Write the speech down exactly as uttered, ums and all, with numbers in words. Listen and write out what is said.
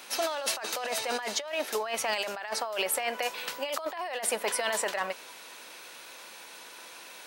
Es uno de los factores de mayor influencia en el embarazo adolescente en el contagio de las infecciones de transmisión.